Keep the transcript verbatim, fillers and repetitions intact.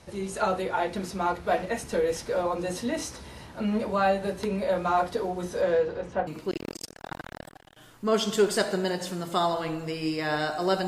These are the items marked by an asterisk uh, on this list, um, while the thing uh, marked with uh, a... Please. Motion to accept the minutes from the following, the uh, eleven